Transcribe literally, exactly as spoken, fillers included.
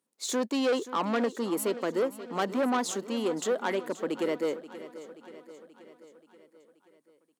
ஸ்ருதியை அம்மனுக்கு இசைப்பது மத்தியமா ஸ்ருதி என்று அழைக்கப்படுகிறது.